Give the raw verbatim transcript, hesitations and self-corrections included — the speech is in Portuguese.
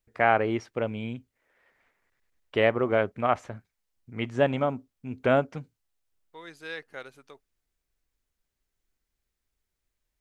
Cara, isso pra mim quebra o galho. Nossa, me desanima um tanto. Pois é, cara, você to...